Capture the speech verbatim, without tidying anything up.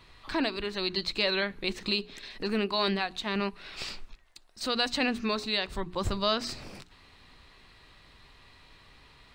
kind of videos that we did together, basically, is gonna go on that channel. So that channel is mostly like for both of us.